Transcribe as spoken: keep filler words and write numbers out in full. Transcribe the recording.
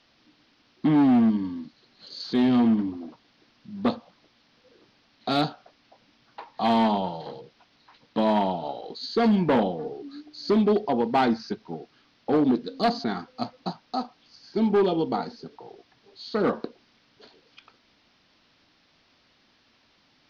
m, sim, b, a, all, ball, symbol, symbol of a bicycle. O make the uh sound, uh, uh, uh, symbol of a bicycle. Syrup.